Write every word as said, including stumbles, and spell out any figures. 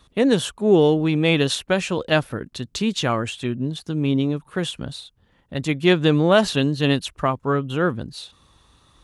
In the school, we made a special effort to teach our students the meaning of Christmas and to give them lessons in its proper observance.